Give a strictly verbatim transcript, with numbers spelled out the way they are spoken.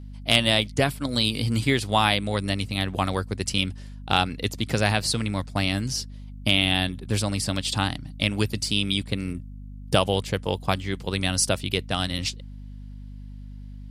And I definitely, and here's why more than anything I'd want to work with the team. Um, it's because I have so many more plans and there's only so much time. And with the team, you can double, triple, quadruple the amount of stuff you get done in